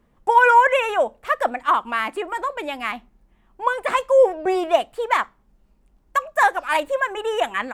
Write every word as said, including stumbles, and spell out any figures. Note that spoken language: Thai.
กูรู้ดีอยู่ถ้าเกิดมันออกมาชีวิตมันต้องเป็นยังไงมึงจะให้กูมีเด็กที่แบบต้องเจอกับอะไรที่มันไม่ดีอย่างนั้น